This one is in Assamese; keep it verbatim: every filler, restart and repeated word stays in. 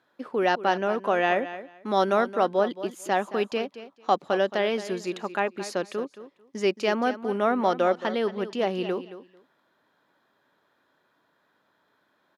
সুৰাপানৰ কৰাৰ মনৰ প্ৰবল ইচ্ছাৰ সৈতে সফলতাৰে যুঁজি থকাৰ পিছতো যেতিয়া মই পুনৰ মদৰ ফালে উভতি আহিলোঁ